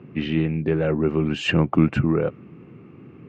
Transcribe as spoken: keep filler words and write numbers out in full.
Origine de la Révolution culturelle.